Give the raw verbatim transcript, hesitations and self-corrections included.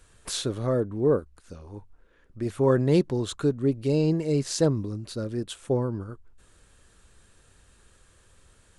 months of hard work, though, before Naples could regain a semblance of its former